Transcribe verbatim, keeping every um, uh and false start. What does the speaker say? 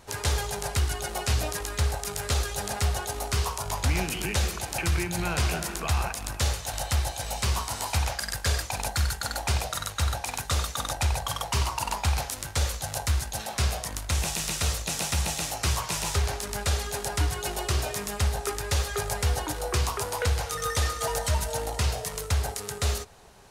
Music to be murdered by.